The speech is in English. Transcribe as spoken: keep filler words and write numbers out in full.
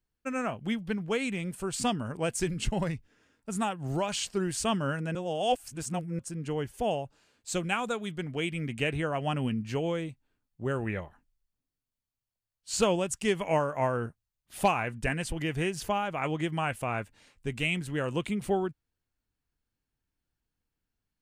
No, no, no. We've been waiting for summer. Let's enjoy. Let's not rush through summer and then a little off this. No, let's enjoy fall. So now that we've been waiting to get here, I want to enjoy where we are. So let's give our, our five. Dennis will give his five. I will give my five. The games we are looking forward to.